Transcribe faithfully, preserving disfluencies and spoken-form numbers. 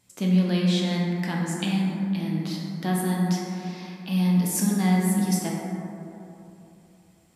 Stimulation comes in and doesn't, and as soon as you step